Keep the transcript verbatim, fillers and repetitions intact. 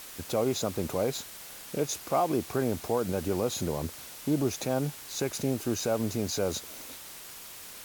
to tell you something twice, it's probably pretty important that you listen to him. Hebrews ten, sixteen through seventeen says,